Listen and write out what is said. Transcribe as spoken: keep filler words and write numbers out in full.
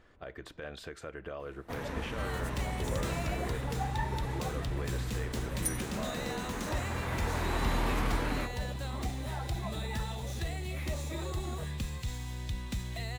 I could spend six hundred dollars replacing a shutter, or I could load up the latest tape with a Fusion model.